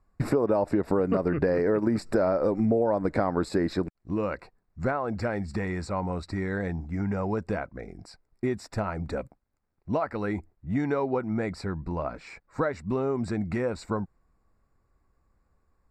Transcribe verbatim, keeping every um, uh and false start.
Philadelphia for another day, or at least uh, more on the conversation. Look, Valentine's Day is almost here, and you know what that means. It's time to... Luckily, you know what makes her blush. Fresh blooms and gifts from...